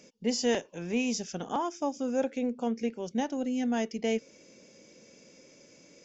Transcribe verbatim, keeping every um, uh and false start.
Dizze wize fan ôffalferwurking komt lykwols net oerien mei it idee fan